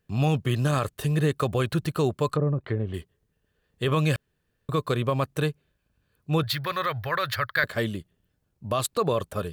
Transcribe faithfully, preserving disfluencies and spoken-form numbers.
ମୁଁ ବିନା ଆର୍ଥିଂରେ ଏକ ବୈଦ୍ୟୁତିକ ଉପକରଣ କିଣିଲି, ଏବଂ ଏହା ପ୍ରୟୋଗ କରିବା ମାତ୍ରେ ମୋ ଜୀବନର ବଡ଼ ଝଟ୍‌କା ଖାଇଲି, ବାସ୍ତବ ଅର୍ଥରେ।